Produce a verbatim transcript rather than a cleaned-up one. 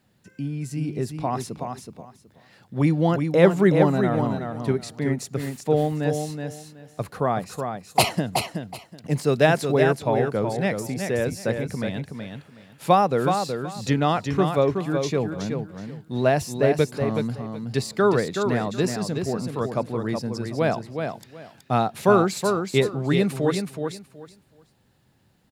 Easy, easy as possible. As possible. We want, we want everyone, everyone in our home to experience, to experience the fullness, fullness of Christ. Of Christ. And so that's, and so where, that's Paul where Paul goes next. Goes he next. says, he second, says command, second command, Fathers, Fathers, do not do provoke, provoke your, children, your children, lest, lest they become, they become discouraged. discouraged. Now, this now, is important, this is important for a couple of reasons, couple of reasons as well. As well. Uh, first, uh, first, it reinforces...